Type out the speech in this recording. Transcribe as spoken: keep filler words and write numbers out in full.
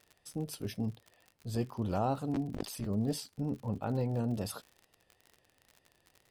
zwischen säkularen Zionisten und Anhängern des